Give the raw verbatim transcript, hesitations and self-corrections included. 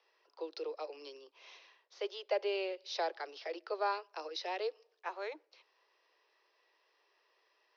kulturu a umění. Sedí tady Šárka Michalíková. Ahoj, Šáry. Ahoj.